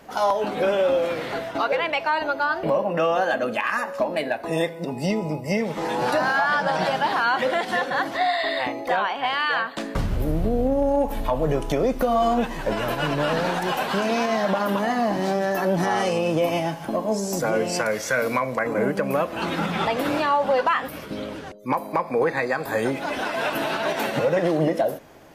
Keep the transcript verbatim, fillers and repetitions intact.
Không. Ồ, cái này mẹ coi đi mà con. Bữa con đưa là đồ giả, còn này là thiệt, đồ ghiêu, đồ ghiêu. À, đồ thiệt đó hả? Trời ha. Ủa, không có được chửi con. Nghe ba má anh hai yeah. Sờ sờ sờ mông bạn nữ trong lớp đánh nhau với bạn. Móc móc mũi thầy giám thị. Bữa đó vui dễ chữ.